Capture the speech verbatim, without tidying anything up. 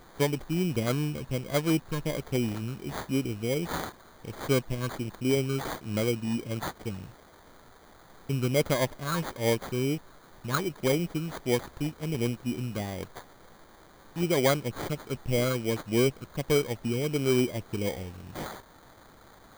From between them, upon every proper occasion, issued a voice of surpassing clearness, melody, and strength. In the matter of art also, my acquaintance was preeminently endowed. Either one of such a pair was worth a couple of the ordinary ocular organs.